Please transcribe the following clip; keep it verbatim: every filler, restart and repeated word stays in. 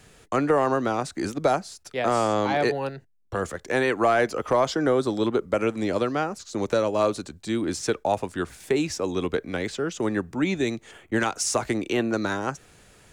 Under Armour mask is the best. Yes, um, I have it, one. Perfect. And it rides across your nose a little bit better than the other masks. And what that allows it to do is sit off of your face a little bit nicer. So when you're breathing, you're not sucking in the mask.